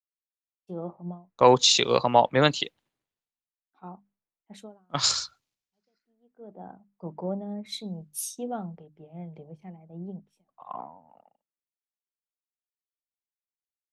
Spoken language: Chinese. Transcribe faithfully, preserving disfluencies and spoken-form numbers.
企鹅和猫。枸杞、鹅和猫，没问题。好，他说了啊，第一个的狗狗呢，是你期望给别人留下来的印象。哦，